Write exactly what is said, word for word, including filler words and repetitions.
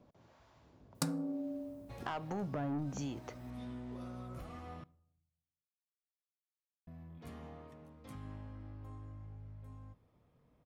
Абу бандит.